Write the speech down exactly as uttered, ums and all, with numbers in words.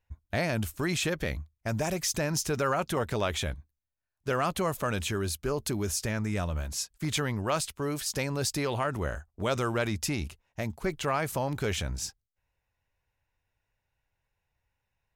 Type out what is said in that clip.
And free shipping, and that extends to their outdoor collection. Their outdoor furniture is built to withstand the elements, featuring rust-proof stainless steel hardware, weather-ready teak, and quick-dry foam cushions.